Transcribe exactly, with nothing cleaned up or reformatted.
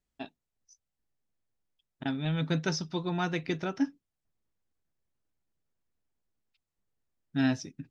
A a ver, ¿me cuentas un poco más de qué trata? Ah, sí.